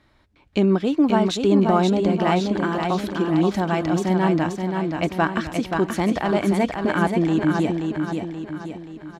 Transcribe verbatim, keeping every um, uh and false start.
Im Regenwald Im stehen Regenwald Bäume der gleichen Bäume Art oft kilometerweit auseinander. auseinander. Etwa achtzig Prozent aller Insektenarten leben hier.